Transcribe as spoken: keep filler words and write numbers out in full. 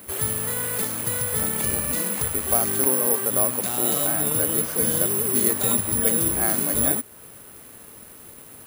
ពីបានជ្រុលរហូតដល់កម្ពស់អាងដែលយើងឃើញទឹកវាចេញពីពេញអាងមិញហ្នឹង